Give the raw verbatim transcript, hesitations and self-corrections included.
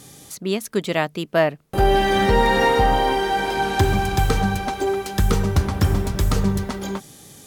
S B S Gujarati પર.